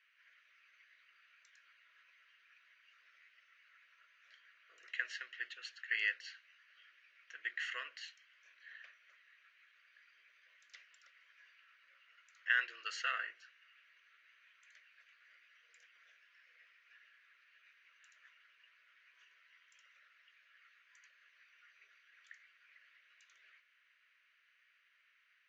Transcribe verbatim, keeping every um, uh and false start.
We can simply just create the big front, and on the side